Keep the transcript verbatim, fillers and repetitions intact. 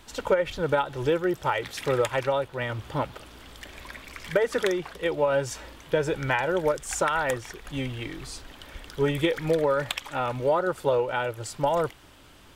Just a question about delivery pipes for the hydraulic ram pump. Basically, it was, does it matter what size you use? Will you get more um, water flow out of a smaller